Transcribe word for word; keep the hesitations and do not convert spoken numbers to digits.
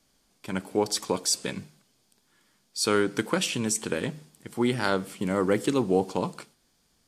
can a quartz clock spin? So the question is today, if we have, you know, a regular wall clock